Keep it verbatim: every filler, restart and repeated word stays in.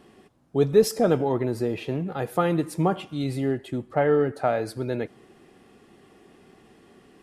With this kind of organization, I find it's much easier to prioritize within a